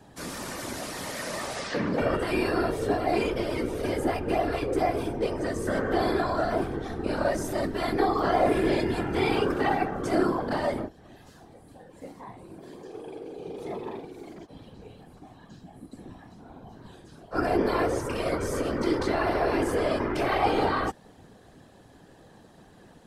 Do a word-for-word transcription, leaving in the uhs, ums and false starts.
Are you afraid? It feels like every day things are slipping away. You are slipping away and you think back to it. Organized can't seem to dry your eyes in chaos.